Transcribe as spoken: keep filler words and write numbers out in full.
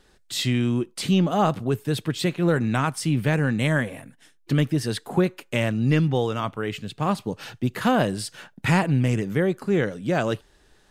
to team up with this particular Nazi veterinarian to make this as quick and nimble an operation as possible, because Patton made it very clear. Yeah, like